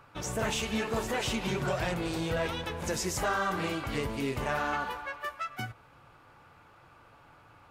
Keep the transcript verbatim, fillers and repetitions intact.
Strašidílko, strašidílko Emílek, chce si s vámi děti hrát.